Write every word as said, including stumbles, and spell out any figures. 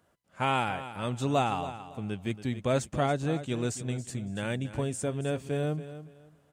Hi, I'm Jalal from the Victory Bus Project. You're listening to ninety point seven F M,